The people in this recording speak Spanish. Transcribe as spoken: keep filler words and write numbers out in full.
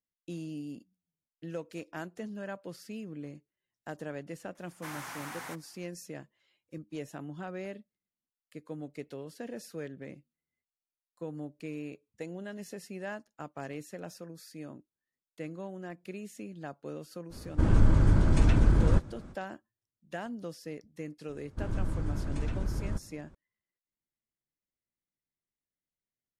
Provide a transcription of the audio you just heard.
Y lo que antes no era posible, a través de esa transformación de conciencia, empezamos a ver que como que todo se resuelve, como que tengo una necesidad, aparece la solución. Tengo una crisis, la puedo solucionar. Todo esto está dándose dentro de esta transformación de conciencia